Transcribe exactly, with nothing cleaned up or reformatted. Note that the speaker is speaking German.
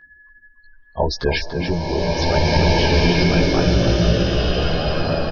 Aus der Spülung wurden zwei Menschen, zwei Beine.